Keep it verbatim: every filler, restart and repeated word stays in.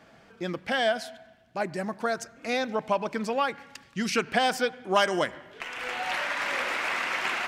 in the past by Democrats and Republicans alike. You should pass it right away.